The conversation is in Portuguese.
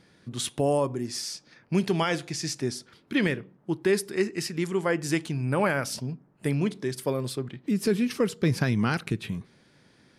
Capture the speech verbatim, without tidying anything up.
dos pobres, muito mais do que esses textos. Primeiro, o texto, esse livro vai dizer que não é assim. Tem muito texto falando sobre... E se a gente for pensar em marketing,